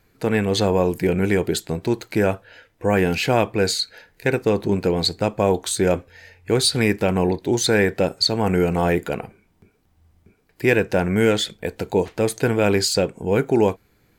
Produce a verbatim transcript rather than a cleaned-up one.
Bostonin osavaltion yliopiston tutkija Brian Sharpless kertoo tuntevansa tapauksia, joissa niitä on ollut useita saman yön aikana. Tiedetään myös, että kohtausten välissä voi kulua